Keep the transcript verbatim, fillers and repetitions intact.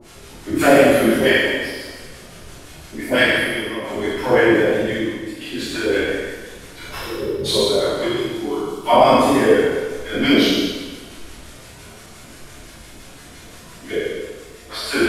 We thank you for your faithfulness. We thank you, Lord. We pray that you teach us today so that we would volunteer and minister.